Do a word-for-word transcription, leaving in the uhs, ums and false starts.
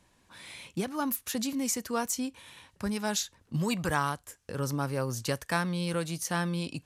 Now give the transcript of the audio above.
Ja byłam w przedziwnej sytuacji, ponieważ mój brat rozmawiał z dziadkami, rodzicami i